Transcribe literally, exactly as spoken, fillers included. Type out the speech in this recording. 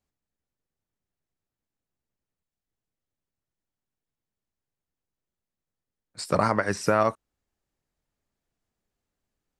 الصراحة بحسها.